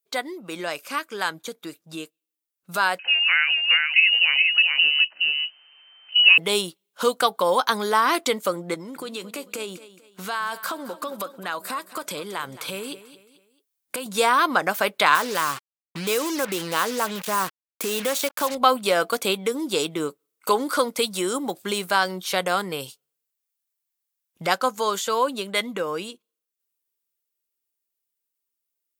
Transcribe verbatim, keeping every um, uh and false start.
tránh bị loài khác làm cho tuyệt diệt. Và đi, hươu cao cổ ăn lá trên phần đỉnh của những cái cây, và không một con vật nào khác có thể làm thế. Cái giá mà nó phải trả là nếu nó bị ngã lăn ra thì nó sẽ không bao giờ có thể đứng dậy được, cũng không thể giữ một ly vang Chardonnay. Đã có vô số những đánh đổi